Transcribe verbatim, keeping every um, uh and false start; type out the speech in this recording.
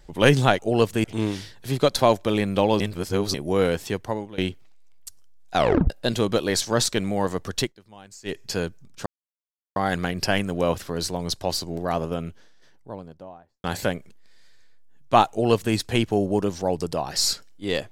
Probably like all of the, mm. if you've got twelve billion dollars in the net worth, you're probably uh, into a bit less risk and more of a protective mindset to try, try and maintain the wealth for as long as possible rather than rolling the dice. And I think, but all of these people would have rolled the dice. Yeah.